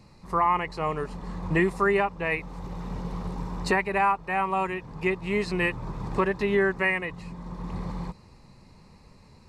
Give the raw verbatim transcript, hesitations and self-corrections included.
For onX owners, new free update. Check it out, download it, get using it, put it to your advantage.